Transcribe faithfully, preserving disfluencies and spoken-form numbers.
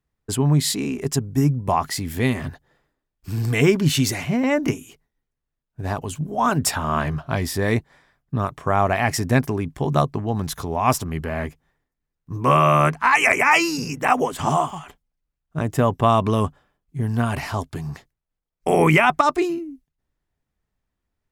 is when we see it's a big boxy van. Maybe she's handy. That was one time, I say. Not proud I accidentally pulled out the woman's colostomy bag. But, ay, ay, ay, that was hard. I tell Pablo, you're not helping. Oh, yeah, papi?